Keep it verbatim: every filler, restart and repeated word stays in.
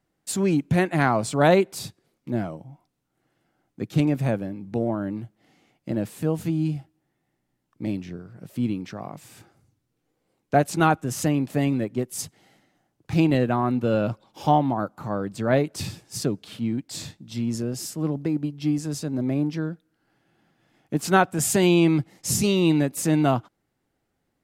sweet penthouse, right? No. The King of Heaven, born in a filthy manger, a feeding trough. That's not the same thing that gets painted on the Hallmark cards, right? So cute, Jesus, little baby Jesus in the manger. It's not the same scene that's in the